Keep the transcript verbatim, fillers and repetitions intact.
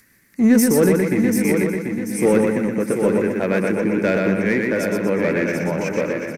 این یه سوالی که نیست، سوالی که نکات قابل توجهی رو در دنیای کسب و کار برای شما آشکاره.